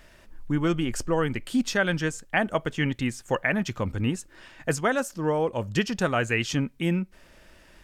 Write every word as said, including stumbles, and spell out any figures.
We will be exploring the key challenges and opportunities for energy companies, as well as the role of digitalization in